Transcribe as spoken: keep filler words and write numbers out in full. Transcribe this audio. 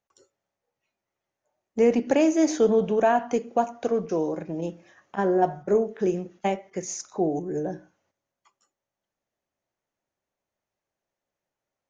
Le riprese sono durate quattro giorni alla Brooklyn Tech School.